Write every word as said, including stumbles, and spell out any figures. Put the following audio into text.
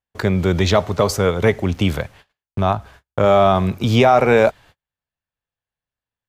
când deja puteau să recultive. Da? Iar